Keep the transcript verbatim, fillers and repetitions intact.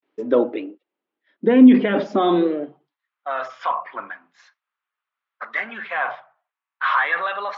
doping. Then you have some uh, supplements. But then you have higher level of